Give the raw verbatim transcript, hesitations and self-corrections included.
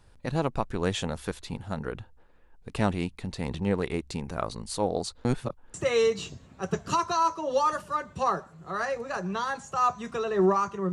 It had a population of fifteen hundred. The county contained nearly eighteen thousand souls. Stage at the Kaka'ako Waterfront Park, all right? We got non-stop ukulele rocking.